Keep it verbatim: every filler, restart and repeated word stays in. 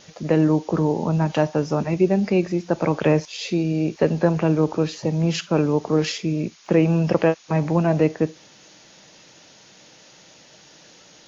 de lucru în această zonă. Evident că există progres și se întâmplă lucruri și se mișcă lucruri și trăim într-o perioadă mai bună decât